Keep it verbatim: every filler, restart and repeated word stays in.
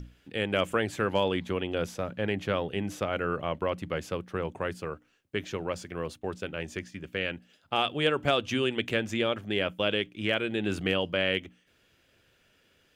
And uh, Frank Seravalli joining us, uh, N H L Insider, uh, brought to you by South Trail Chrysler. Big Show, Russick and Rose, Sports at nine sixty The Fan. Uh, we had our pal Julian McKenzie on from The Athletic. He had it in his mailbag.